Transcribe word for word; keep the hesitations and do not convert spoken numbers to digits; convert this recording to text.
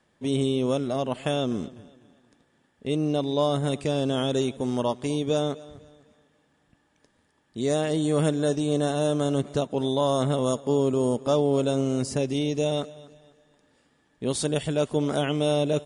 به والأرحام إن الله كان عليكم رقيبا يا أيها الذين آمنوا اتقوا الله وقولوا قولا سديدا يصلح لكم أعمالكم